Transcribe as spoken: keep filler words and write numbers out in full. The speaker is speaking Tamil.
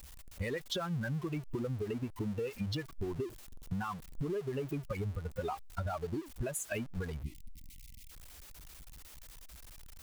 எலக்ட்ரான் நன்கொடை புலம் விளைவை கொண்ட இஜெட் போது நாம் புல விளைவை பயன்படுத்தலாம், அதாவது பிளஸ் ஐ விளைவு.